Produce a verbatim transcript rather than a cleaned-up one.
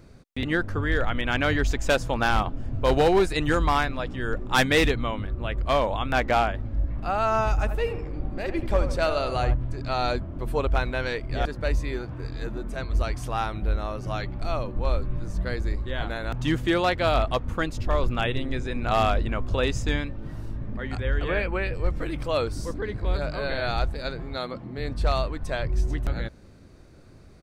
In your career, I mean, I know you're successful now, but what was in your mind like your I made it moment? Like, oh, I'm that guy. Uh, I think maybe Coachella, like uh, before the pandemic, yeah. just basically the, the tent was like slammed, and I was like, oh, whoa, this is crazy. Yeah. And then, uh, do you feel like a, a Prince Charles Knighting is in uh, you know play soon? Are you there yet? We're, we're, we're pretty close. We're pretty close. Yeah, okay. yeah I think I, you know, me and Charles we text. We okay.